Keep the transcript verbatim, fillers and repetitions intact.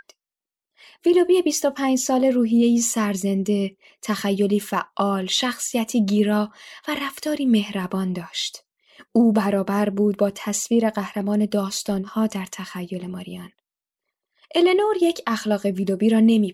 ویلوبی بیست و پنج ساله روحیه‌ای سرزنده، تخیلی فعال، شخصیتی گیرا و رفتاری مهربان داشت. او برابر بود با تصویر قهرمان داستانها در تخیل ماریان. النور یک اخلاق ویلوبی را نمی